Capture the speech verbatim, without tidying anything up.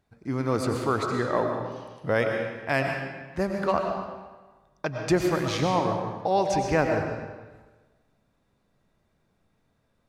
even though it's her first year out, right? And then we got a different genre altogether.